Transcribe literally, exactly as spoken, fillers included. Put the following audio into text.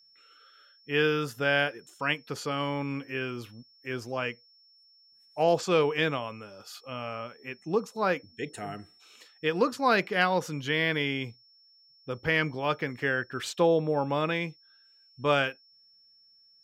is that Frank Tassone is is like also in on this. Uh, it looks like big time. It looks like Allison Janney, the Pam Gluckin character, stole more money, but